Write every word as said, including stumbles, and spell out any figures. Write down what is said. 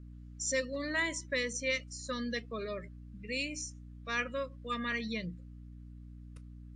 Según la especie son de color gris, pardo o amarillento.